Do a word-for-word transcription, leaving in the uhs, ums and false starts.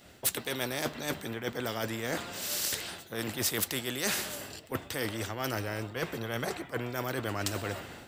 Soft पे मैंने अपने पिंजरे पे लगा दिए हैं इनकी सेफ्टी के लिए, पुट्ठे की हवा ना जाए इन पे पिंजरे में कि परिंदे हमारे बीमार ना पड़े।